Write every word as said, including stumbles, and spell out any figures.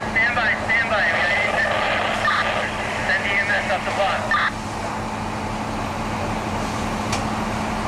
Stand by, stand by. We got E M S. Send E M S up the block.